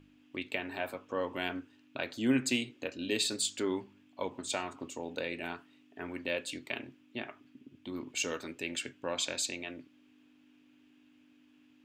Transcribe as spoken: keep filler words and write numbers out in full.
We can have a program like Unity that listens to open sound control data, and with that you can yeah, do certain things with processing and